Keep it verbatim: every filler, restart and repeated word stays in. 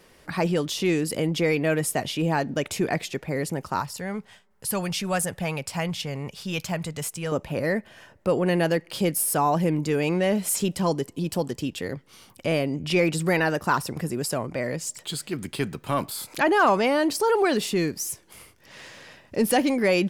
high-heeled shoes, and Jerry noticed that she had like two extra pairs in the classroom. So when she wasn't paying attention, he attempted to steal a pair. But when another kid saw him doing this, he told the, he told the teacher. And Jerry just ran out of the classroom because he was so embarrassed. Just give the kid the pumps. I know, man. Just let him wear the shoes. In second grade,